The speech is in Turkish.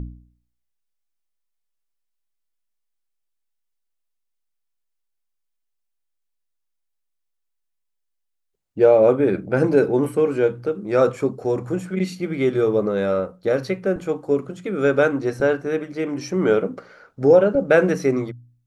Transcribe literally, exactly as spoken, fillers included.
Ya abi ben de onu soracaktım. Ya çok korkunç bir iş gibi geliyor bana ya. Gerçekten çok korkunç gibi ve ben cesaret edebileceğimi düşünmüyorum. Bu arada ben de senin gibi